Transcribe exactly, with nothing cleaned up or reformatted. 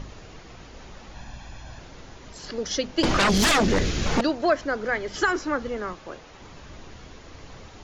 Слушай, ты... Любовь на грани, сам смотри нахуй.